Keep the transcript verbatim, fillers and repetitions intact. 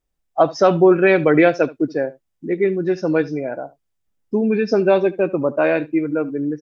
अब सब बोल रहे हैं बढ़िया सब कुछ है, लेकिन मुझे समझ नहीं आ रहा। तू मुझे समझा सकता है तो बता यार कि मतलब इनमें